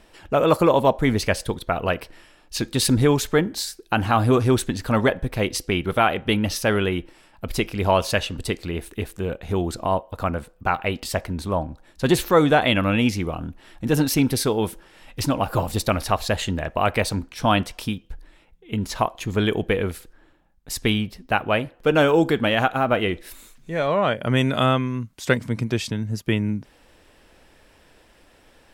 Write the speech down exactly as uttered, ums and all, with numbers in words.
Like, like a lot of our previous guests talked about, like so just some hill sprints and how hill, hill sprints kind of replicate speed without it being necessarily a particularly hard session, particularly if, if the hills are kind of about eight seconds long. So just throw that in on an easy run. It doesn't seem to sort of, it's not like, oh, I've just done a tough session there, but I guess I'm trying to keep in touch with a little bit of speed that way. But no, all good, mate. How, how about you? Yeah, all right. I mean, um, strength and conditioning has been